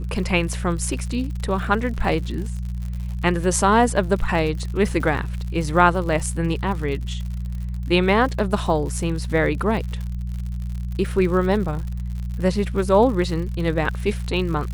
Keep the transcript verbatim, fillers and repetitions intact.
contains from sixty to one hundred pages, and the size of the page lithographed is rather less than the average, the amount of the whole seems very great, if we remember that it was all written in about fifteen months.